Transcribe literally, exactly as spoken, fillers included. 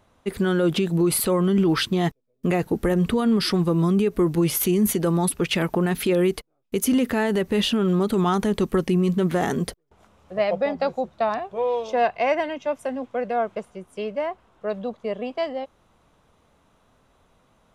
teknologjik bujqësor në Lushnjë, nga ku premtuan më shumë vëmendje për bujqësinë, sidomos për qarkun e Fierit, i cili ka edhe peshën më të madhe të prodhimit në vend. Dhe e bëjmë të kuptojmë që edhe në qoftë se nuk përdor pesticide, produkti rritet dhe